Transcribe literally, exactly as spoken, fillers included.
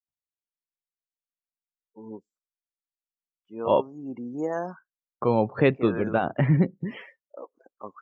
Uf, yo O diría como que objetos, ver ¿verdad? ob-